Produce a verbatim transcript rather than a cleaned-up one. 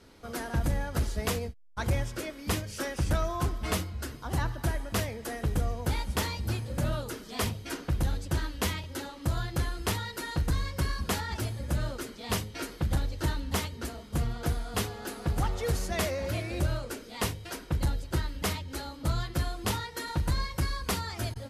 that I've ever seen. I guess if you say so, I'll have to pack my things and go. That's right, hit the road, Jack. Don't you come back no more, no more, no more, no more. Hit the road, Jack. Don't you come back no more. What you say? Hit the road, Jack. Don't you come back no more, no more, no more, no more. Hit the